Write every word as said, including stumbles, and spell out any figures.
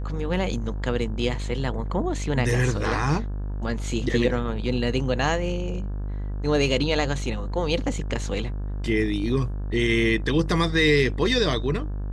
con mi abuela y nunca aprendí a hacerla, weón. ¿Cómo hacía una ¿De cazuela? verdad? Weón, sí, es Ya, que yo mira, no, yo no le tengo nada de, como de cariño a la cocina, weón. ¿Cómo mierda haces cazuela? ¿qué digo? Eh, ¿te gusta más de pollo o de vacuno?